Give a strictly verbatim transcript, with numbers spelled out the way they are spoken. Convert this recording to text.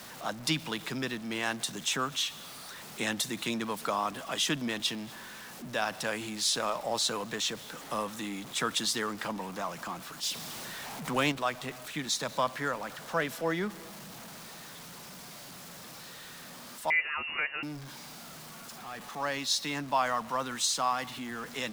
a deeply committed man to the church and to the kingdom of God. I should mention that uh, he's uh, also a bishop of the churches there in Cumberland Valley Conference. Dwayne, I'd like to, for you to step up here. I'd like to pray for you. Father, I pray, stand by our brother's side here and